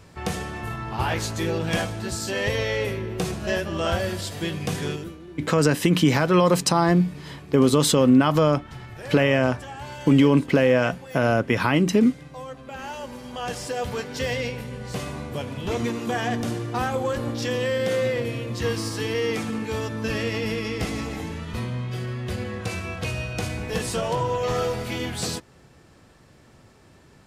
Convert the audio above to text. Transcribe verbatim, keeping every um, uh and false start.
I still have to say that life's been good. Because I think he had a lot of time. There was also another player, Union player, uh, behind him. Or bound myself with chains, but looking back, I wouldn't change a single thing. This old world keeps